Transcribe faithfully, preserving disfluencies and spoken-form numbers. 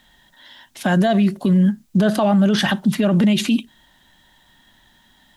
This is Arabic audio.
فده بيكون ده طبعا ملوش حق فيه، ربنا يشفيه.